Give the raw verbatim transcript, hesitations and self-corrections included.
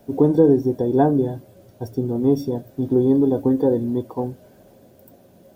Se encuentra desde Tailandia hasta Indonesia, incluyendo la cuenca del Mekong.